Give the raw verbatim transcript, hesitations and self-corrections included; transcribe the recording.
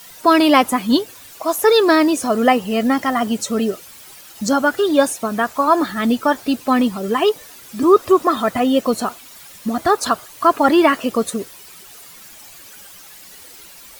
पणेलाई चाहिँ कसरी मानिसहरूलाई हेर्नका लागि छोडियो, जबकि यसभन्दा कम हानिकर टिप्पणीहरूलाई द्रुत रूपमा हटाइएको छ। म त छक्क परिराखेको छु।